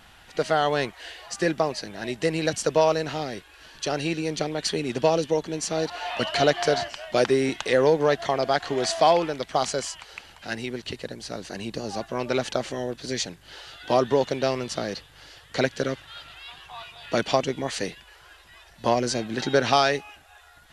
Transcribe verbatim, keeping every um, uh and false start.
the far wing, still bouncing, and he, then he lets the ball in high. John Healy and John McSweeney. The ball is broken inside, but collected by the Éire Óg right cornerback, who is fouled in the process, and he will kick it himself, and he does, up around the left half forward position. Ball broken down inside, collected up by Padraig Murphy. Ball is a little bit high,